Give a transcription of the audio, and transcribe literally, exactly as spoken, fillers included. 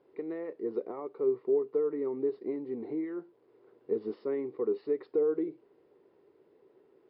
Looking at is an Alco four thirty on this engine here. Is the same for the six thirty.